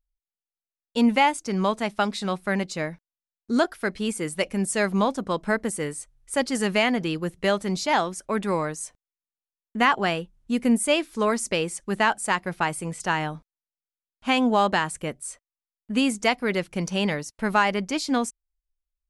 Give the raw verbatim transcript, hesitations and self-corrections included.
Invest in multifunctional furniture. Look for pieces that can serve multiple purposes, such as a vanity with built-in shelves or drawers. That way, you can save floor space without sacrificing style. Hang wall baskets. These decorative containers provide additional